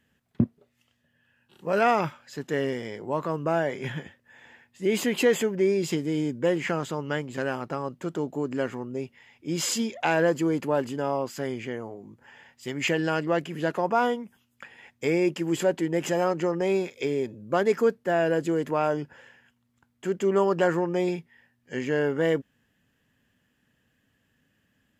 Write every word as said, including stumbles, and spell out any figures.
Voilà, c'était Walk On By. Des succès souvenirs, c'est des belles chansons de même que vous allez entendre tout au cours de la journée, ici à Radio Étoile du Nord Saint-Jérôme. C'est Michel Langlois qui vous accompagne et qui vous souhaite une excellente journée et une bonne écoute à Radio Étoile. Tout au long de la journée, je vais